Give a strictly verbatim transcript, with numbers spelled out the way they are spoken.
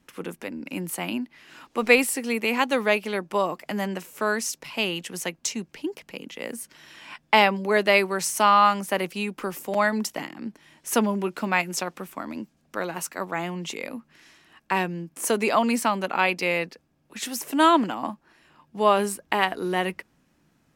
would have been insane. But basically they had the regular book, and then the first page was like two pink pages um, where they were songs that if you performed them, someone would come out and start performing burlesque around you. Um, so the only song that I did, which was phenomenal, was uh, Let It Go.